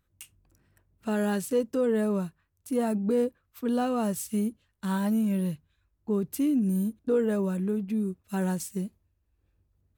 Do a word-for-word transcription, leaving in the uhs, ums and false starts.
Fèrèsé tó rẹwà tí a gbé fúláwà sí àárín rẹ̀ kò tíì ní tó rẹwà lójú fèrèsé.